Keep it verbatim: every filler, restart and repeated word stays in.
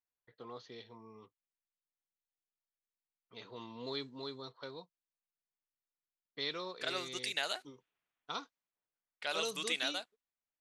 ¿no? Sí, es un, es un muy, muy buen juego. Pero... ¿Call of Duty eh, nada? ¿Ah? ¿Call, Call of Duty, Duty nada?